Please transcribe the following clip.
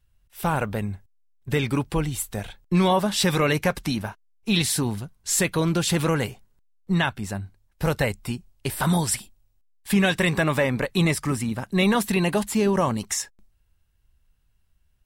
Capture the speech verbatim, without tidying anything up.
Farben, del gruppo Lister. Nuova Chevrolet Captiva. Il S U V secondo Chevrolet. Napisan, protetti e famosi. Fino al trenta novembre, in esclusiva, nei nostri negozi Euronics.